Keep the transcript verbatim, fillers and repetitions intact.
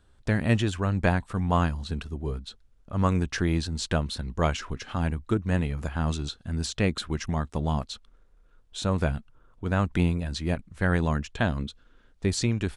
Their edges run back for miles into the woods, among the trees and stumps and brush which hide a good many of the houses and the stakes which mark the lots, so that, without being as yet very large towns, they seem to